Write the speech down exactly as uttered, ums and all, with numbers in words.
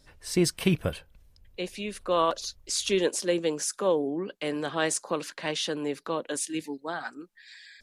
says keep it. If you've got students leaving school and the highest qualification they've got is level one,